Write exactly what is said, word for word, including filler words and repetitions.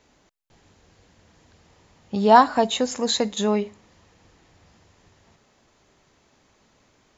я хочу слышать джой